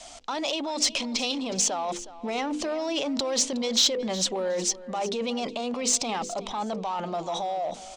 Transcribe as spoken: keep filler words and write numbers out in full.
Unable to contain himself, Ram thoroughly endorsed the midshipman's words by giving an angry stamp upon the bottom of the hull.